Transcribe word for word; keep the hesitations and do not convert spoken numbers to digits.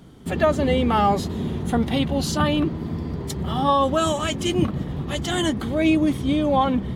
A dozen emails from people saying, oh, well, I didn't, I don't agree with you on